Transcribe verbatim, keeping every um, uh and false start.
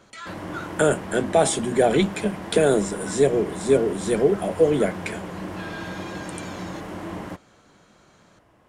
un impasse du Garric, quinze zéro zéro zéro à Aurillac.